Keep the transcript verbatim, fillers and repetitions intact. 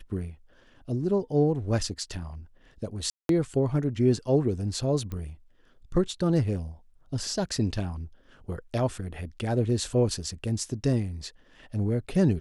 Tewkesbury, a little old Wessex town that was three or four hundred years older than Salisbury, perched on a hill, a Saxon town, where Alfred had gathered his forces against the Danes, and where Canute